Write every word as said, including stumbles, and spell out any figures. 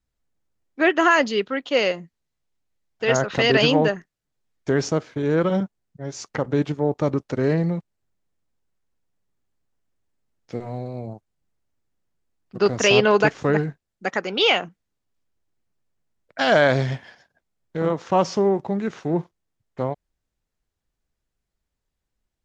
Verdade, por quê? Ah, acabei Terça-feira de voltar ainda? terça-feira, mas acabei de voltar do treino, então tô Do cansado treino da, porque da, foi. da academia? É, eu faço Kung Fu, então